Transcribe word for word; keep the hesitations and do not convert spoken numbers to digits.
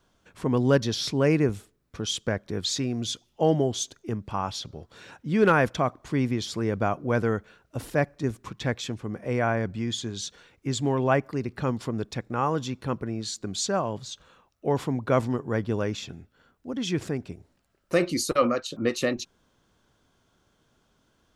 from a legislative perspective seems almost impossible. You and I have talked previously about whether effective protection from A I abuses is more likely to come from the technology companies themselves or from government regulation. What is your thinking? Thank you so much, Mitch. And